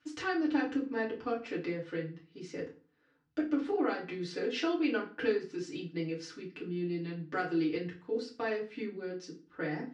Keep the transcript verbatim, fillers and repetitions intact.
"It's time that I took my departure, dear friend," he said. "But before I do so, shall we not close this evening of sweet communion and brotherly intercourse by a few words of prayer?"